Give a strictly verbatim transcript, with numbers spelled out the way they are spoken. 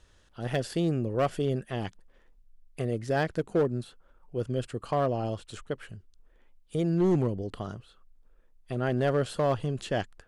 I have seen the ruffian act in exact accordance with Mister Carlyle's description innumerable times, and I never saw him checked.